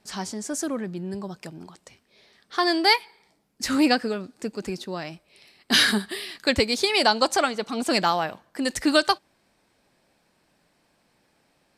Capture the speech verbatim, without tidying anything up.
자신 스스로를 믿는 것밖에 없는 것 같아. 하는데 조이가 그걸 듣고 되게 좋아해. 그걸 되게 힘이 난 것처럼 이제 방송에 나와요. 근데 그걸 딱